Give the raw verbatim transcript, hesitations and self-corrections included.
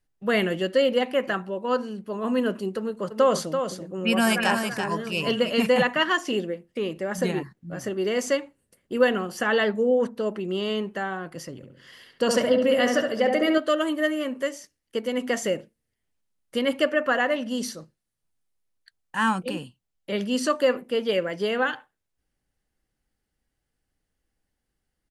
Bueno, yo te diría que tampoco pongas un vino tinto muy costoso, porque como va Vino de para la casa, cocina, ok. el de, el de la caja sirve, sí, te va a servir, Ya, va a ya. servir ese. Y bueno, sal al gusto, pimienta, qué sé yo. Entonces, el pri- eso- ya teniendo todos los ingredientes, ¿qué tienes que hacer? Tienes que preparar el guiso. Ah, ok. ¿Sí? El guiso que, que lleva, lleva